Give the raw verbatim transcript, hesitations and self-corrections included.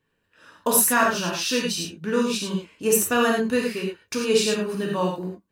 Oskarża, szydzi, bluźni, jest pełen pychy, czuje się równy Bogu.